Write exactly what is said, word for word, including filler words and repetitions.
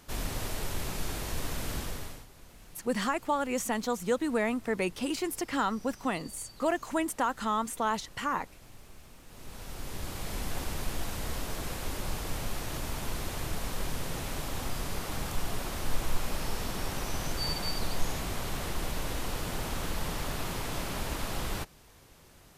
With high-quality essentials you'll be wearing for vacations to come with Quince. Go to quince.com slash pack.